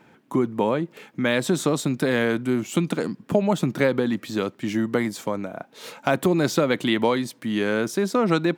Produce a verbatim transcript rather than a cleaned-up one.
good boy. Mais c'est ça, c'est une, euh, de, c'est une très, pour moi, c'est un très bel épisode. Puis j'ai eu bien du fun à, à tourner ça avec les boys. Puis euh, c'est ça, je, dé,